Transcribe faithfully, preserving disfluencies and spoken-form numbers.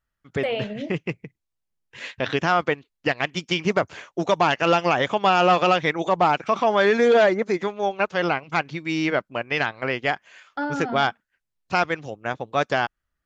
มันเป็น เจ๋ง แต่คือถ้ามันเป็นอย่างนั้นจริงๆที่แบบอุกกาบาตกำลังไหลเข้ามาเรากำลังเห็นอุกกาบาตเข้าเข้ามาเรื่อยๆยี่สิบสี่ชั่วโมงนับถอยหลังผ่านทีวีแบบเหมือนในหนังอะไรอย่างเงี้ยรู้สึกว่าออถ้าเป็นผมนะผมก็จะ